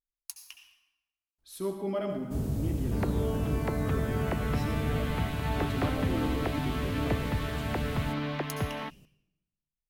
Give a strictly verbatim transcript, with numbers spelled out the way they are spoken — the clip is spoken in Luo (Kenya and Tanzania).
Soko Marambulu ni diel